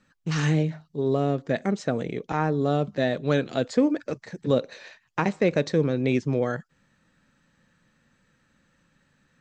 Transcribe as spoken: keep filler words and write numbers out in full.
I love that. I'm telling you, I love that when a tuna, look, I think a tuna needs more